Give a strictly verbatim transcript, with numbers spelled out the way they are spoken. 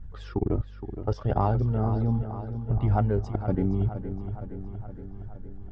Volksschule, das Realgymnasium und die Handelsakademie.